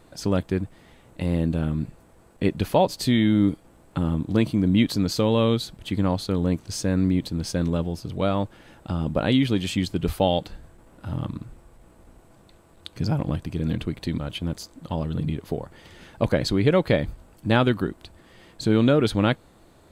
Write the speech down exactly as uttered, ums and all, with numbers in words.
selected, and um, it defaults to um, linking the mutes and the solos, but you can also link the send mutes and the send levels as well. Uh, but I usually just use the default um, because I don't like to get in there and tweak too much, and that's all I really need it for. Okay, so we hit OK. Now they're grouped. So you'll notice when I